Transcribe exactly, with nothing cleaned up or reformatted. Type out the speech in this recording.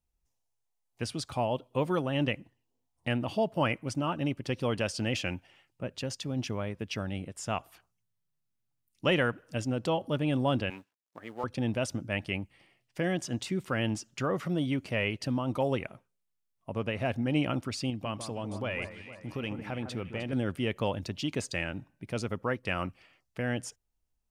This was called overlanding, and the whole point was not any particular destination, but just to enjoy the journey itself. Later, as an adult living in London, where he worked in investment banking, Ferenc and two friends drove from the U K to Mongolia. Although they had many unforeseen bumps along the way, including having to abandon their vehicle in Tajikistan because of a breakdown, Ferenc